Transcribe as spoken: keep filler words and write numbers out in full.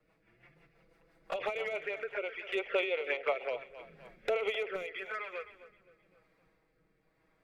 آخرین وضعیت ترافیکی سایر انگارها. ترافیک زنگی در